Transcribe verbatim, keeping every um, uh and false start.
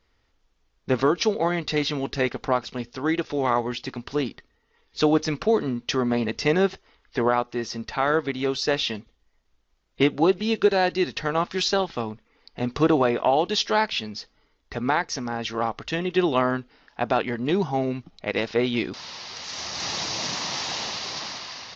The virtual orientation will take approximately three to four hours to complete, so it's important to remain attentive throughout this entire video session. It would be a good idea to turn off your cell phone and put away all distractions to maximize your opportunity to learn about your new home at F A U.